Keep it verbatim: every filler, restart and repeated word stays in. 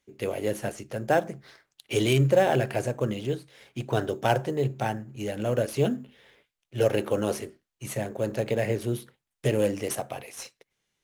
te vayas así tan tarde. Él entra a la casa con ellos y cuando parten el pan y dan la oración, lo reconocen y se dan cuenta que era Jesús, pero él desaparece.